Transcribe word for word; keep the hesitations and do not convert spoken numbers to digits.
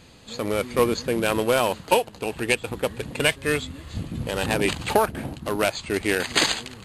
So I'm going to throw this thing down the well. Oh, don't forget to hook up the connectors, and I have a torque arrestor here.